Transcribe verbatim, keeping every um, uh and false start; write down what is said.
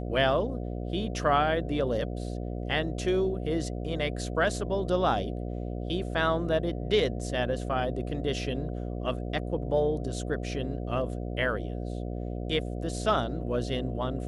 Well, he tried the ellipse, and to his inexpressible delight, he found that it did satisfy the condition of equable description of areas. If the sun was in one